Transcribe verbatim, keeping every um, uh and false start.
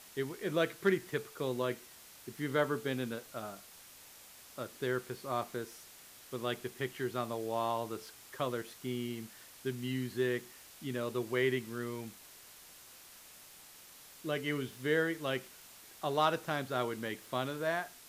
It, it like pretty typical, like if you've ever been in a uh, a therapist's office with like the pictures on the wall, the color scheme, the music, you know, the waiting room. Like it was very like a lot of times I would make fun of that